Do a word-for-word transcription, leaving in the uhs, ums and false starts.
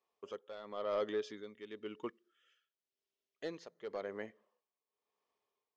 ہو سکتا ہے ہمارا اگلے سیزن کے لیے. بالکل ان سب کے بارے میں